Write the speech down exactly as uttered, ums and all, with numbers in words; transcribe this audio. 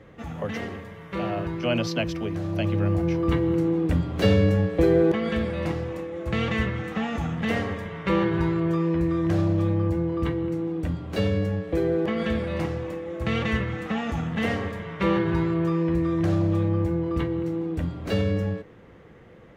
Archery. Uh, join us next week. Thank you very much.